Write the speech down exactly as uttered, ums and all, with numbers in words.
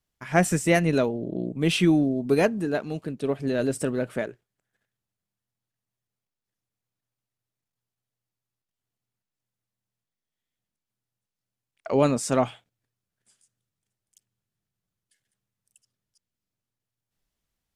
حاسس يعني لو مشيوا بجد لا ممكن تروح لليستر بلاك فعلا. وانا الصراحه